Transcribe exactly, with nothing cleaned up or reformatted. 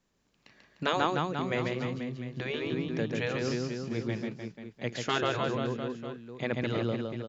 Now, now imagine doing the drills with an extra load and a pillow.